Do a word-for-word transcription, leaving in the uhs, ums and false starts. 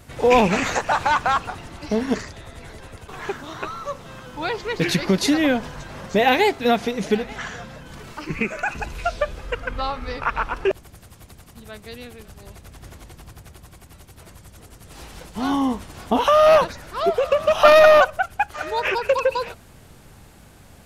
Oh. Ouais, je mais tu continues. Mais arrête, non, fais, fais le... Non mais... Il va galérer gros. Oh oh, oh, oh,